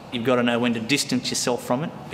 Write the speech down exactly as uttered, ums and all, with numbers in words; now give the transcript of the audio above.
You've got to know when to distance yourself from it.